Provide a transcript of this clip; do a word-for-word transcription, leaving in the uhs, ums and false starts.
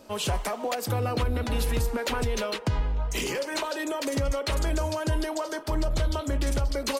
Oh, shut up, boys, color when them disrespect money now. Everybody know me, you know that me no one anywhere me pull up them and me did up me go.